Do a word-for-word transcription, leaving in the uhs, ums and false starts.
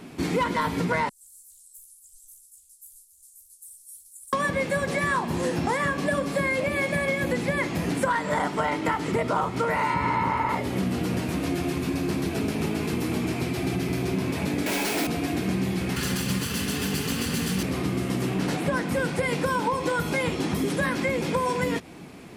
Get off the bridge! Let me do jail! I have no say in any of the shit, so I live with the hypocrite! Start to take a hold of me! Start these bullies!